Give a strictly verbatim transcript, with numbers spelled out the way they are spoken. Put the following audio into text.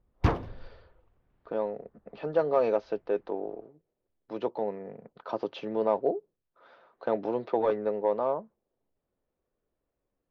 그냥 현장 강의 갔을 때도 무조건 가서 질문하고 그냥 물음표가 있는 거나